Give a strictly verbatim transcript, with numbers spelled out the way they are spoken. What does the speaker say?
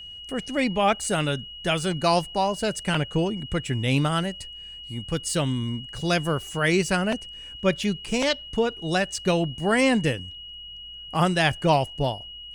For three bucks on a dozen golf balls, that's kind of cool. You can put your name on it. You can put some clever phrase on it. But you can't put Let's Go Brandon on that golf ball.